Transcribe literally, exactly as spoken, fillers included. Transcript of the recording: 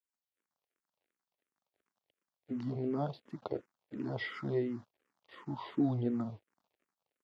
гимнастика для шеи шушунина